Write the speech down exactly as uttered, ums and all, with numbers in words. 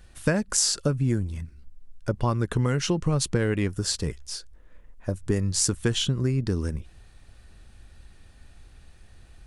Effects of union upon the commercial prosperity of the states have been sufficiently delineated.